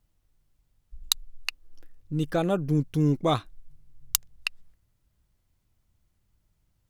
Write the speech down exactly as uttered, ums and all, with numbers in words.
Nikana duntung pah.